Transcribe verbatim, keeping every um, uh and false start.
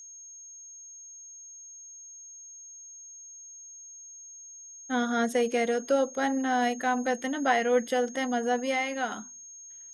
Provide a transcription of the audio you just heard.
हाँ हाँ, सही कह रहे हो। तो अपन अ, एक काम करते हैं ना, बाय रोड चलते हैं, मजा भी आएगा।